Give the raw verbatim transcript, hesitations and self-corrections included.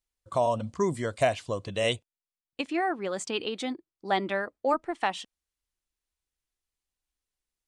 Call and improve your cash flow today. If you're a real estate agent, lender, or professional,